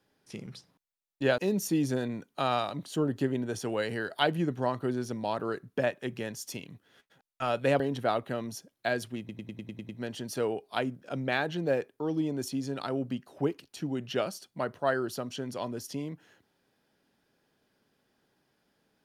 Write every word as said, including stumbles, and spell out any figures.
teams. Yeah, in season, uh, I'm sort of giving this away here. I view the Broncos as a moderate bet against team. Uh, they have a range of outcomes, as we mentioned. So I imagine that early in the season, I will be quick to adjust my prior assumptions on this team.